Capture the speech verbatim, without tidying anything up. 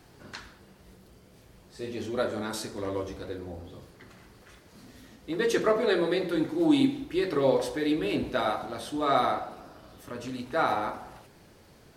se Gesù ragionasse con la logica del mondo. Invece proprio nel momento in cui Pietro sperimenta la sua fragilità,